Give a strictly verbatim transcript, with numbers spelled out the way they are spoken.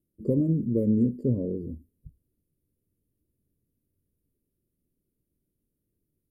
Willkommen bei mir zu Hause.